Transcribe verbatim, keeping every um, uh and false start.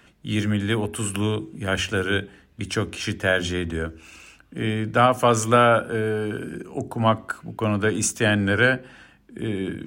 yirmili otuzlu yaşları birçok kişi tercih ediyor. Daha fazla okumak bu konuda isteyenlere